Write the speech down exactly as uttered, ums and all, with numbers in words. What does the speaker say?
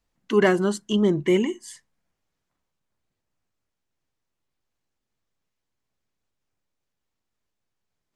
Duraznos y menteles.